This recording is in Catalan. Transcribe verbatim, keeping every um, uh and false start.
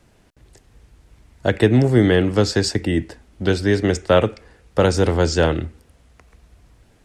Aquest moviment va ser seguit, dos dies més tard, per Azerbaidjan.